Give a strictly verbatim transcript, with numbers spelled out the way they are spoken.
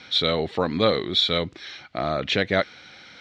So from those, so uh, check out